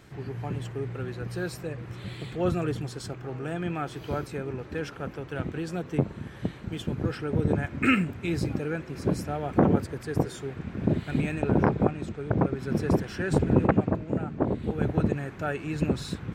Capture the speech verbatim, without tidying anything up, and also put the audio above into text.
u Županijskoj upravi za ceste. Upoznali smo se sa problemima, situacija je vrlo teška, to treba priznati. Mi smo prošle godine iz interventnih sredstava Hrvatske ceste su namijenile Županijskoj upravi za ceste šest milijuna kuna. Ove godine je taj iznos